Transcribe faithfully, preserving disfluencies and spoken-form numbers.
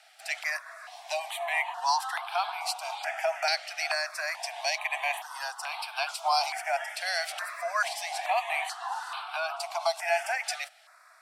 to get those big Wall Street companies to, to come back to the United States and make an investment in the United States, and that's why he's got the tariffs to force these companies uh, to come back to the United States. And if